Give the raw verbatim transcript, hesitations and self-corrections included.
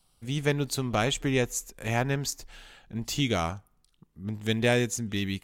Wie wenn du zum Beispiel jetzt hernimmst, einen Tiger, wenn der jetzt ein Baby